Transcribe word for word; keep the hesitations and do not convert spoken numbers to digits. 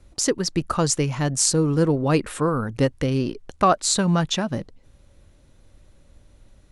It was because they had so little white fur that they thought so much of it.